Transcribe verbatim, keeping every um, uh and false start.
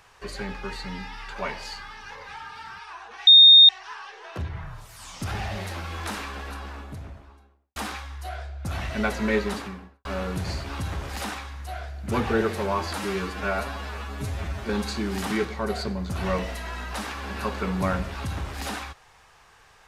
the same person twice. And that's amazing to me, because what greater philosophy is that than to be a part of someone's growth and help them learn.